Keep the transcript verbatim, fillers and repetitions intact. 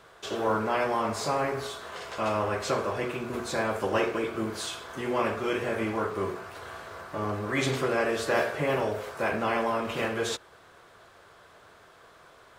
or nylon sides, uh, like some of the hiking boots have, the lightweight boots. You want a good heavy work boot. Um, the reason for that is that panel, that nylon canvas,